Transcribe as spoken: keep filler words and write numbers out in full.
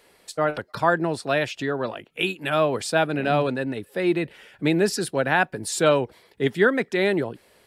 started. The Cardinals last year were like eight and oh or seven and oh, and then they faded. I mean, this is what happens. So if you're McDaniel,